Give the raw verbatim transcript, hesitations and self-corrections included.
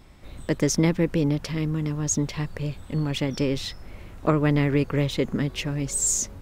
But there's never been a time when I wasn't happy in what I did or when I regretted my choice.